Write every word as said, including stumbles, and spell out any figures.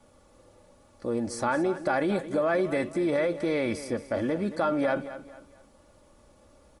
तो इंसानी तारीख गवाही देती है कि इससे पहले भी कामयाब